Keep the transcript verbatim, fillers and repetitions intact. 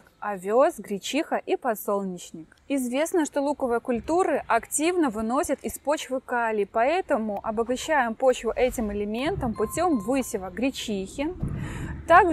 овес, гречиха и подсолнечник. Известно, что луковые культуры активно выносят из почвы калий, поэтому обогащаем почву этим элементом путем высева гречихи. Также